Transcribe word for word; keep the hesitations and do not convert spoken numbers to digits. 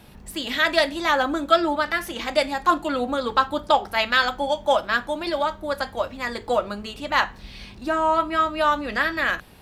สี่ห้าเดือนที่แล้วแล้วมึงก็รู้มาตั้งสี่ห้าเดือนที่แล้วตอนกูรู้มึงรู้ปะกูตกใจมากแล้วกูก็โกรธมากกูไม่รู้ว่ากูจะโกรธพี่นัทหรือโกรธมึงดีที่แบบยอมยอมยอมอยู่นั่นน่ะ